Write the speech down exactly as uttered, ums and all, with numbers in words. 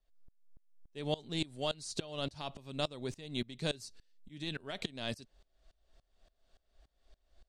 They won't leave one stone on top of another within you because you didn't recognize it.